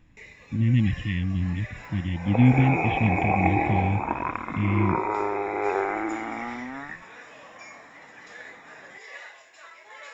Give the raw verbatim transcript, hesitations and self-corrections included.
mert nem egy helyen vannak, vagy egy időben, és nem tudnak a, a